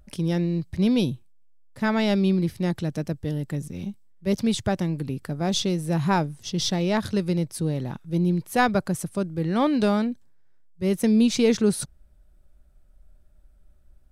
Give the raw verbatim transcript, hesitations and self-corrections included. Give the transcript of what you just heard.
קניין פנימי. כמה ימים לפני הקלטת הפרק הזה, בית משפט אנגלי קבע שזהב ששייך לוונצואלה ונמצא בכספות בלונדון, בעצם מי שיש לו